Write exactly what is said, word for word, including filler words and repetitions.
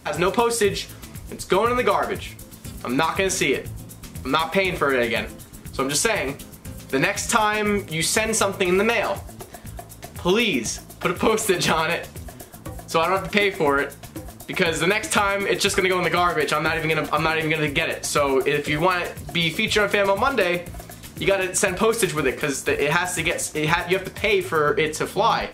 Has no postage. It's going in the garbage. I'm not gonna see it. I'm not paying for it again. So I'm just saying, the next time you send something in the mail, please put a postage on it so I don't have to pay for it, because the next time it's just gonna go in the garbage. I'm not even gonna I'm not even gonna get it. So if you want to be featured on FanMail Monday, you gotta send postage with it, because it has to get it ha you have to pay for it to fly.